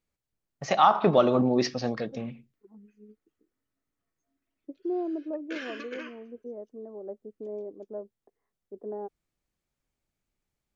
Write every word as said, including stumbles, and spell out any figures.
ऐसे आप क्यों बॉलीवुड मूवीज पसंद करती हैं? इसमें मतलब जो हॉलीवुड मूवी है, तुमने बोला कि इसमें मतलब इतना